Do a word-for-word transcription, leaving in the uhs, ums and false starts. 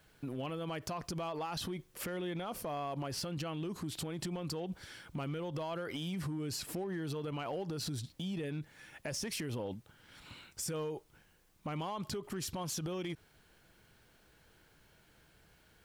One of them I talked about last week fairly enough. Uh, my son, John Luke, who's twenty-two months old. My middle daughter, Eve, who is four years old. And my oldest, who's Eden, at six years old. So my mom took responsibility.